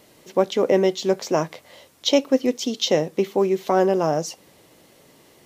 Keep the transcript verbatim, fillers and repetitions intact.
what your image looks like. Check with your teacher before you finalize.